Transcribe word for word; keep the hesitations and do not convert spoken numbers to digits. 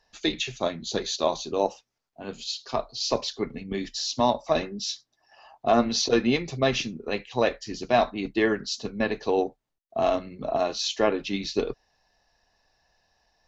feature phones they started off, and have subsequently moved to smartphones. Um, so the information that they collect is about the adherence to medical um, uh, strategies that